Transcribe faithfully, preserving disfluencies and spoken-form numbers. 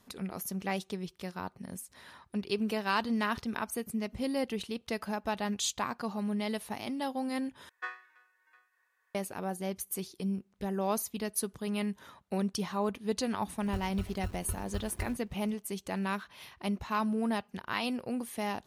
und aus dem Gleichgewicht geraten ist. Und eben gerade nach dem Absetzen der Pille durchlebt der Körper dann starke hormonelle Veränderungen, es aber selbst sich in Balance wiederzubringen und die Haut wird dann auch von alleine wieder besser. Also das Ganze pendelt sich dann nach ein paar Monaten ein, ungefähr